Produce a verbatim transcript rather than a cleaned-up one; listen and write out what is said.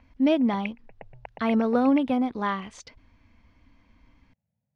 Midnight. I am alone again at last.